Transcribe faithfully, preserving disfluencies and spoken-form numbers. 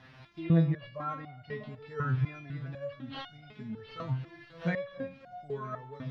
healing his body and taking care of him even as we speak. And we're so thankful for uh, what